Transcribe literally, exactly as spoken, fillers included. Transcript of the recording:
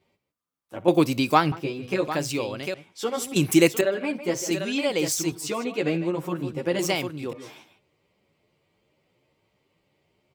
tra poco ti dico anche in che occasione, sono spinti letteralmente a seguire le istruzioni che vengono fornite. Per esempio,